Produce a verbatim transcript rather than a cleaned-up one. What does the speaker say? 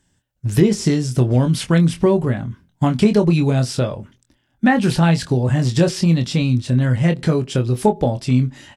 This is the Warm Springs program on K W S O. Madras High School has just seen a change in their head coach of the football team